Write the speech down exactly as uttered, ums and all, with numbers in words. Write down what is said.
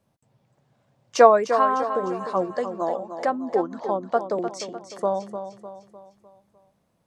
在他背後的我根本看不到前方